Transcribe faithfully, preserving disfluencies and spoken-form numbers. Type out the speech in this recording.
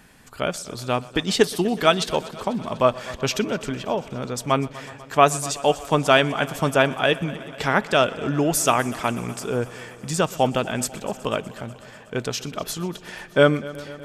greifst. Also da bin ich jetzt so gar nicht drauf gekommen, aber das stimmt natürlich auch, ne, dass man quasi sich auch von seinem, einfach von seinem alten Charakter lossagen kann und äh, in dieser Form dann einen Split aufbereiten kann. Äh, das stimmt absolut. Ähm,